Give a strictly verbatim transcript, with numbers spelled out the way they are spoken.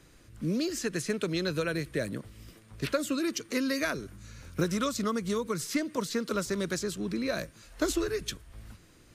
mil setecientos millones de dólares este año, que está en su derecho, es legal. Retiró, si no me equivoco, el cien por ciento de las M P C de sus utilidades. Está en su derecho.